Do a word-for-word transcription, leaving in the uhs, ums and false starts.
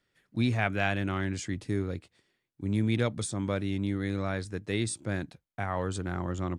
we have that in our industry too. Like when you meet up with somebody and you realize that they spent hours and hours on a